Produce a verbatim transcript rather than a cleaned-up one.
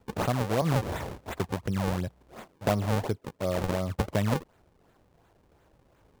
Самое главное, чтобы вы понимали, банк будет э, ткани